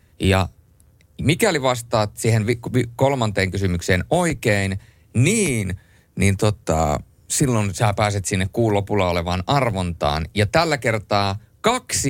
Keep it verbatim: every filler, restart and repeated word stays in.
Ja mikäli vastaat siihen vi- vi- kolmanteen kysymykseen oikein, niin, niin tota, silloin sä pääset sinne kuun lopulla olevaan arvontaan. Ja tällä kertaa kaksi